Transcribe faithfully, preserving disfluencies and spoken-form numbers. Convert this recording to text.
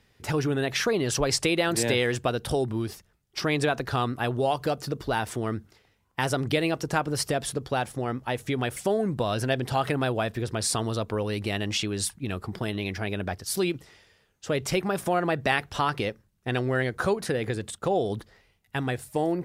tells you when the next train is. So I stay downstairs yeah. by the toll booth. Train's about to come. I walk up to the platform. As I'm getting up the top of the steps of the platform, I feel my phone buzz. And I've been talking to my wife because my son was up early again, and she was, you know, complaining and trying to get him back to sleep. So I take my phone out of my back pocket, and I'm wearing a coat today because it's cold, and my phone